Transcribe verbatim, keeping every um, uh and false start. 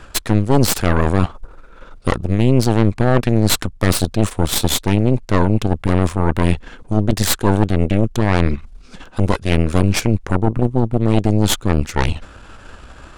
is convinced, however, that the means of imparting this capacity for sustaining tone to the pianoforte will be discovered in due time, and that the invention probably will be made in this country.